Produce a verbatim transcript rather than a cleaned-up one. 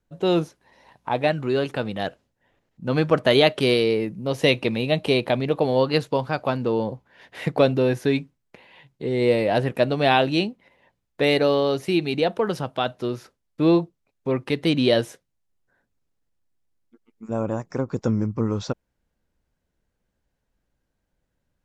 zapatos hagan ruido al caminar. No me importaría que, no sé, que me digan que camino como Bob Esponja cuando, cuando estoy eh, acercándome a alguien, pero sí, me iría por los zapatos. ¿Tú por qué te irías? La verdad creo que también por los